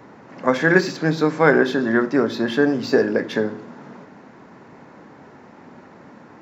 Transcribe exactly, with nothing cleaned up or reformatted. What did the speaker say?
Australia's experience so far illustrates the gravity of the situation he said at the lecture